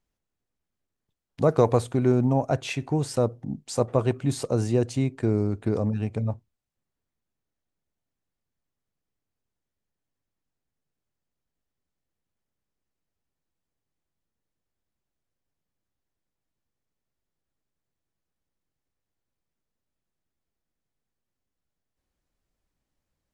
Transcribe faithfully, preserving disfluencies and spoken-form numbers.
D'accord, parce que le nom Hachiko, ça, ça paraît plus asiatique euh, que américain.